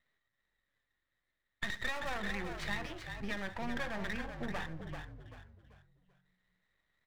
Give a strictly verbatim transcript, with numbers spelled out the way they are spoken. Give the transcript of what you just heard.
Es troba al riu Chari i a la conca del riu Oban.